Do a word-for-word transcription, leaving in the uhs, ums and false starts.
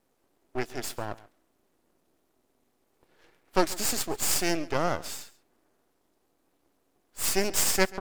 with his Father. Folks, this is what sin does. Sin separates